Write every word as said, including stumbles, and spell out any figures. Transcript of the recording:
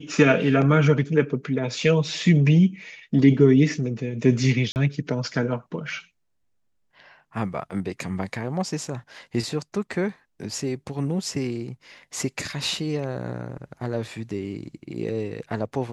et la majorité de la population subit l'égoïsme de, de dirigeants qui pensent qu'à leur poche. Ah bah, ben, car- bah, carrément, c'est ça. Et surtout que euh, c'est pour nous, c'est c'est cracher euh, à la vue des et, euh, à la pauvre